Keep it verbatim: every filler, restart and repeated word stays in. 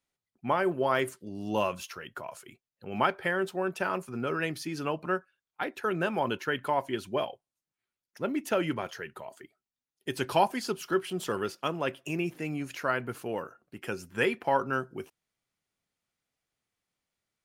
My wife loves Trade Coffee. And when my parents were in town for the Notre Dame season opener, I turned them on to Trade Coffee as well. Let me tell you about Trade Coffee. It's a coffee subscription service unlike anything you've tried before because they partner with